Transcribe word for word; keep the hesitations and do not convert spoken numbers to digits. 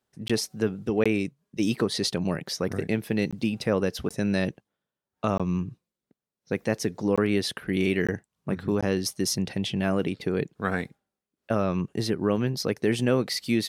just the the way the ecosystem works, like right. the infinite detail that's within that. Um, like that's a glorious creator, like mm-hmm. who has this intentionality to it. Right. Um, is it Romans? Like there's no excuse